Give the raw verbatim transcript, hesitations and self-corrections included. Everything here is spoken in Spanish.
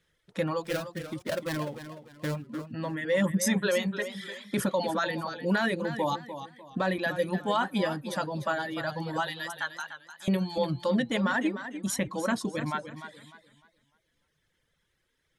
que no lo quiero justificar, pero, pero no me veo simplemente, y fue como, vale, no, una de grupo A, vale, y las de grupo A, y ya me puse a comparar, y era como, vale, la estatal tiene un montón de temario y se cobra súper mal.